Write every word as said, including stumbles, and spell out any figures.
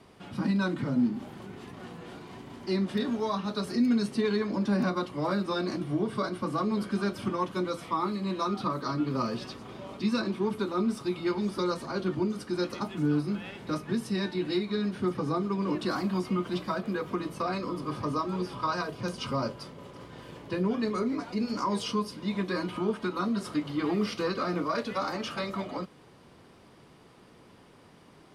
verhindern können. Im Februar hat das Innenministerium unter Herbert Reul seinen Entwurf für ein Versammlungsgesetz für Nordrhein-Westfalen in den Landtag eingereicht. Dieser Entwurf der Landesregierung soll das alte Bundesgesetz ablösen, das bisher die Regeln für Versammlungen und die Eingriffsmöglichkeiten der Polizei in unsere Versammlungsfreiheit festschreibt. Der nun im Innenausschuss liegende Entwurf der Landesregierung stellt eine weitere Einschränkung und